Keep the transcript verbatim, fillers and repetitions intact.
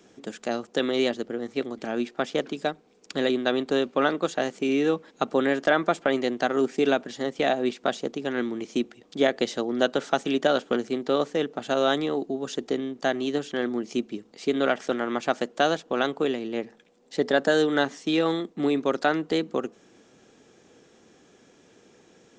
que adopte medidas de prevención contra la avispa asiática, el Ayuntamiento de Polanco se ha decidido a poner trampas para intentar reducir la presencia de avispa asiática en el municipio, ya que según datos facilitados por el ciento doce, el pasado año hubo setenta nidos en el municipio, siendo las zonas más afectadas Polanco y La Hilera. Se trata de una acción muy importante porque